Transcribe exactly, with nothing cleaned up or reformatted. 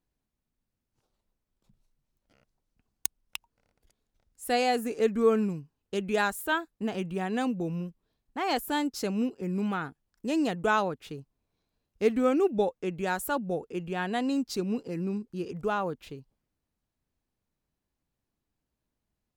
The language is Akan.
Sɛ yɛdze aduonu, aduasa na aduanan bɔ mu na yɛsan kyɛ mu enum a, yenya du-awɔtwe. Aduonu bɔ aduasa bɔ aduanan nkyɛmu enum yɛ du-awɔtwe.